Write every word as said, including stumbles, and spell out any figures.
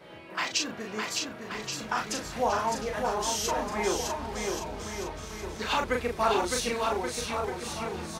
I actually believed you. She acted poor around me and I was so real. The heartbreaking part was you.